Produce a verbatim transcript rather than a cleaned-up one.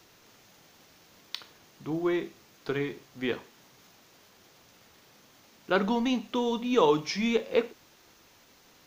due, tre, via. L'argomento di oggi è